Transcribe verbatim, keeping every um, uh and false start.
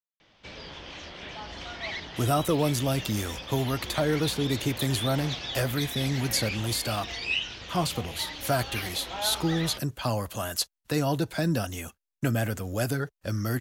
Without the ones like you, who work tirelessly to keep things running, everything would suddenly stop. Hospitals, factories, schools, and power plants, they all depend on you. No matter the weather, emergency,